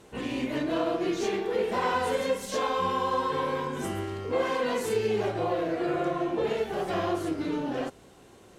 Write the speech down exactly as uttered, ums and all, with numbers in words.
Even though the chimney has its charms, when I see a boy or girl with a thousand blue